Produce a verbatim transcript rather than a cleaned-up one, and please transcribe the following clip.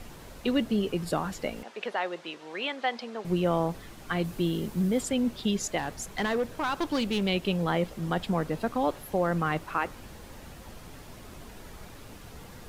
it would be exhausting because I would be reinventing the wheel, I'd be missing key steps, and I would probably be making life much more difficult for my podcast.